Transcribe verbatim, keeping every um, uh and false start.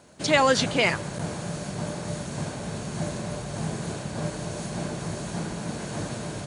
Tail as you can.